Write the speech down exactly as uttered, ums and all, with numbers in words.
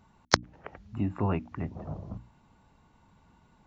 дизлайк блять